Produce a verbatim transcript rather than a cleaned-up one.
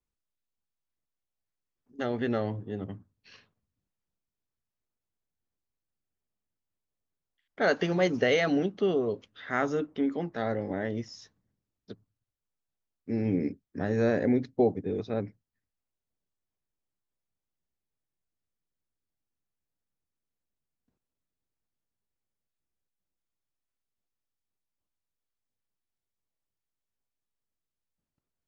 Não, vi não, vi não. Cara, tem uma ideia muito rasa que me contaram, mas, hum, mas é, é muito pouco, entendeu, sabe?